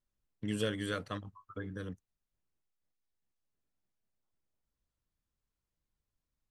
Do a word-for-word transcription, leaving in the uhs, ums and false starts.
Güzel güzel, tamam. Hadi gidelim.